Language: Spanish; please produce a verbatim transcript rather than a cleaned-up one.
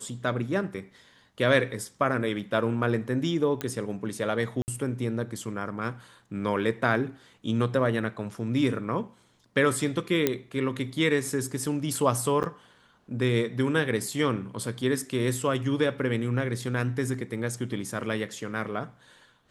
rosita brillante. Que a ver, es para evitar un malentendido, que si algún policía la ve justo entienda que es un arma no letal y no te vayan a confundir, ¿no? Pero siento que, que lo que quieres es que sea un disuasor de, de una agresión. O sea, quieres que eso ayude a prevenir una agresión antes de que tengas que utilizarla y accionarla.